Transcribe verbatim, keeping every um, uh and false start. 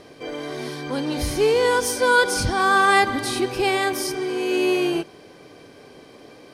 When you feel so tired but you can't sleep.